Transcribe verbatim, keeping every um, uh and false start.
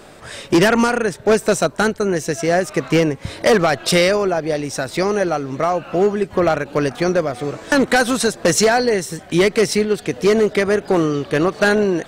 y dar más respuestas a tantas necesidades que tiene, el bacheo, la vialización, el alumbrado público, la recolección de basura. En casos especiales, y hay que decirlos que tienen que ver con que no están